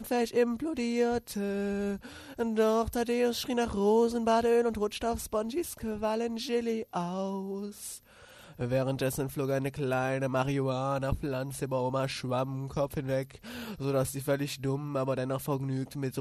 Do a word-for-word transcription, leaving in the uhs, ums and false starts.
Feld implodierte. Doch Thaddeus schrie nach Rosenbadeöl und rutschte auf Spongys Quallengelee aus. Währenddessen flog eine kleine Marihuana-Pflanze über Omas Schwammkopf hinweg, so dass sie völlig dumm, aber dennoch vergnügt mit